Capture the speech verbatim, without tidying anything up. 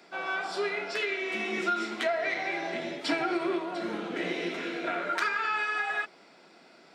Sweet Jesus gave to me.